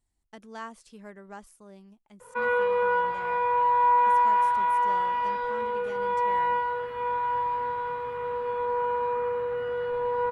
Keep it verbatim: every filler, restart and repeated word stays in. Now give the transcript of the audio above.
At last he heard a rustling and sniffing here and there. His heart stood still, then pounded again in terror.